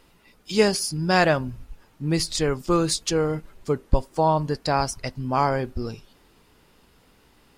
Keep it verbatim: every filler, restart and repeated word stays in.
Yes, madam, Mister Wooster would perform the task admirably.